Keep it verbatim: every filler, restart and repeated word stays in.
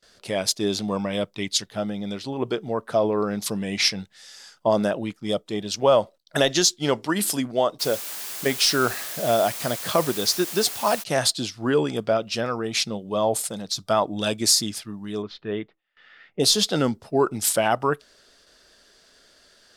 podcast is and where my updates are coming. And there's a little bit more color or information on that weekly update as well. And I just, you know, briefly want to make sure uh, I kind of cover this. Th- this podcast is really about generational wealth, and it's about legacy through real estate. It's just an important fabric